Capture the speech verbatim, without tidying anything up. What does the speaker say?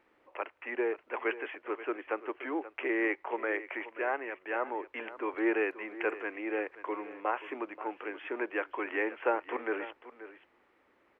partire da queste situazioni, tanto più che come cristiani abbiamo il dovere di intervenire con un massimo di comprensione e di accoglienza pur nel rispetto